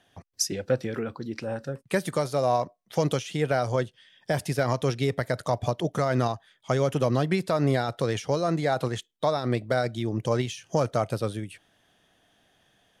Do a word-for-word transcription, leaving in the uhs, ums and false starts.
Szia Peti, örülök, hogy itt lehetek. Kezdjük azzal a fontos hírrel, hogy ef tizenhatos gépeket kaphat Ukrajna, ha jól tudom, Nagy-Britanniától és Hollandiától, és talán még Belgiumtól is. Hol tart ez az ügy?